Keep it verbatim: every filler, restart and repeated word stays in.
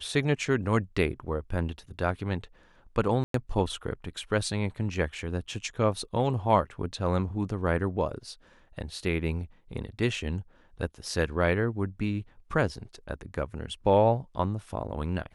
signature nor date were appended to the document, but only a postscript expressing a conjecture that Chichakov's own heart would tell him who the writer was, and stating, in addition, that the said writer would be present at the governor's ball on the following night.